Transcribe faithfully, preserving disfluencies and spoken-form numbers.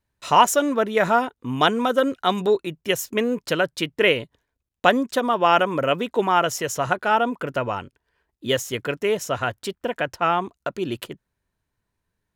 हासन्वर्यः मन्मदन् अम्बु इत्यस्मिन् चलच्चित्रे पञ्चमवारं रविकुमारस्य सहकारं कृतवान्, यस्य कृते सः चित्रकथाम् अपि लिखितवान्।